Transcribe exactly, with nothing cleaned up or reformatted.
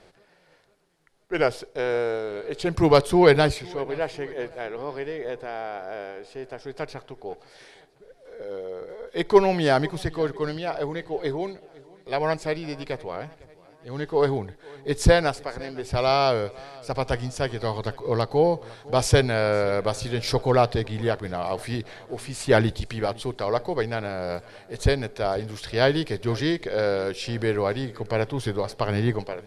Beraz, etxemplu batzu, enaiz, sobera, hor ere, eta eta zuetat sartuko. Ekonomia, amikuseko ekonomia, eguneko egun, laborantzari dedikatua, eguneko egun. Etzen, azparnen bezala, zapatagintzak eta horako, bazen, baziren xokolate gileak, ofiziali tipi batzu eta horako, baina etzen eta industrialik, et jogik, xiberoari komparatuz edo azparneri komparatuz.